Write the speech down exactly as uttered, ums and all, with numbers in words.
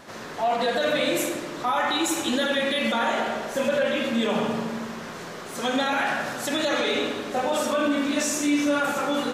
or the other way is heart is innervated by sympathetic neuron. समझ में आ रहा है? Similar way, suppose one nucleus is uh, suppose